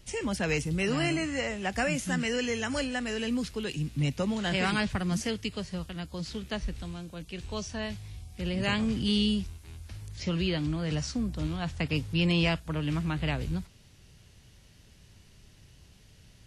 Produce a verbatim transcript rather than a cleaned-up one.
Hacemos a veces, me duele claro. la cabeza, uh-huh. me duele la muela, me duele el músculo y me tomo una... Se van al farmacéutico, se bajan la consulta, se toman cualquier cosa que les dan no. y se olvidan, ¿no?, del asunto, ¿no?, hasta que vienen ya problemas más graves, ¿no?